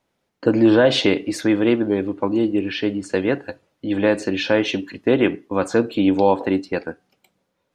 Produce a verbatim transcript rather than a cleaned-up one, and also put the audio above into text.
Надлежащее и своевременное выполнение решений Совета является решающим критерием в оценке его авторитета.